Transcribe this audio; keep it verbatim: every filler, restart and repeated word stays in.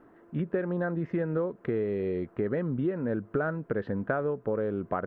y terminan diciendo que, que ven bien el plan presentado por el partido